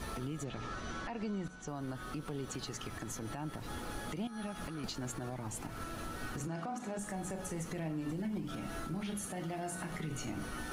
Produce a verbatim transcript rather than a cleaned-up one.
лидеров, организационных и политических консультантов, тренеров личностного роста. Знакомство с концепцией спиральной динамики может стать для вас открытием.